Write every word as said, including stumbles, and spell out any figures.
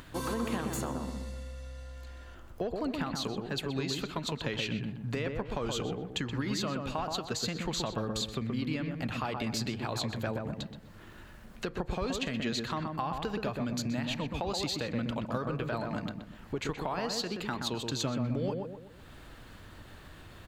Auckland Council. Auckland Council has released for consultation their proposal to rezone parts of the central suburbs for medium and high-density housing development. The proposed changes come after the government's national policy statement on urban development, which requires city councils to zone more